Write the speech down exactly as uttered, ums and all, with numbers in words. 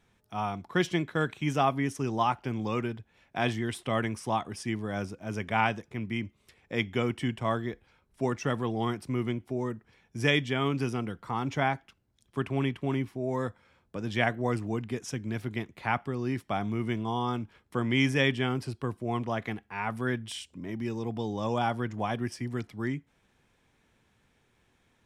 Um, Christian Kirk, he's obviously locked and loaded as your starting slot receiver, as as a guy that can be a go-to target for Trevor Lawrence moving forward. Zay Jones is under contract for twenty twenty-four, but the Jaguars would get significant cap relief by moving on. For me, Zay Jones has performed like an average, maybe a little below average wide receiver three.